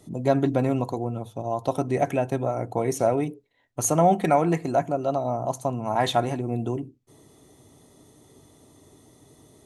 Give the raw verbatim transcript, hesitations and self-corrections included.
جنب البانيه والمكرونه، فاعتقد دي اكله هتبقى كويسه قوي. بس انا ممكن اقول لك الاكله اللي انا اصلا عايش عليها اليومين دول.